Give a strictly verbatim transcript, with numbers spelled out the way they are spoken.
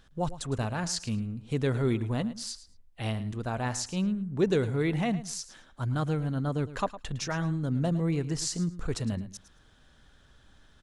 What without asking, hither hurried whence? And without asking, whither hurried hence? Another and another cup to drown the memory of this impertinence.